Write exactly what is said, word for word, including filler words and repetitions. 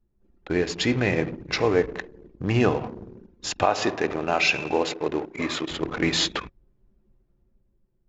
to jest čime je čovjek mio spasitelju našem Gospodu Isusu Hristu.